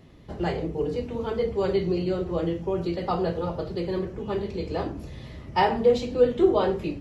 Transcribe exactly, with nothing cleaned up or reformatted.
apply আমি বলেছি two hundred two hundred million two hundred crore যেটা পাবো না তো আপাতত এখানে আমরা two hundred লিখলাম m dash equal to one fifty